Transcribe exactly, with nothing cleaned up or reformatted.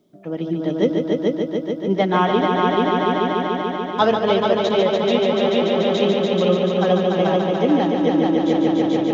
வருகின்றது. இந்த நாளில் அவர்களை பற்றிய